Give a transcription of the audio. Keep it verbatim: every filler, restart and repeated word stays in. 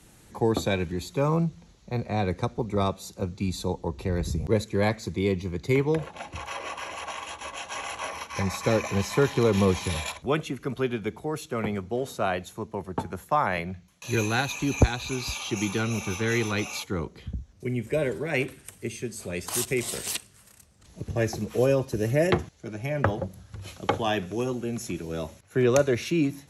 core side of your stone, and add a couple drops of diesel or kerosene. Rest your axe at the edge of a table and start in a circular motion. Once you've completed the core stoning of both sides, flip over to the fine. Your last few passes should be done with a very light stroke. When you've got it right, it should slice through paper. Apply some oil to the head. For the handle, apply boiled linseed oil. For your leather sheath,